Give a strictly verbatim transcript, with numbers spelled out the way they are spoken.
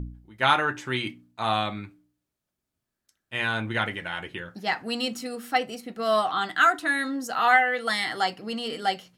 We got to retreat. Um, and we got to get out of here. Yeah, we need to fight these people on our terms, our land. Like, we need, like,